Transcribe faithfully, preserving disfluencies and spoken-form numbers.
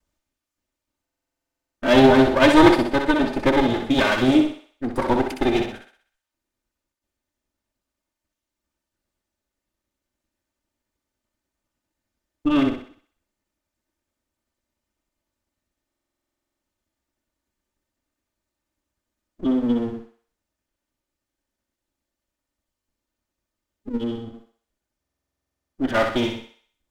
ايوه ايوه، وعايز اقول لك الكتاب ده من الكتاب اللي فيه عليه انتقادات كتير جدا. امم امم امم مش عارفين.